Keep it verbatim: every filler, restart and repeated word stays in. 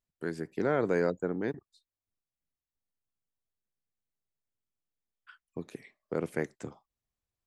Pensé que la verdad iba a ser menos. Ok, perfecto.